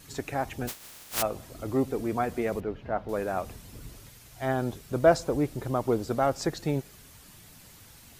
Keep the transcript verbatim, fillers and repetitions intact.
it's a catchment of a group that we might be able to extrapolate out. And the best that we can come up with is about sixteen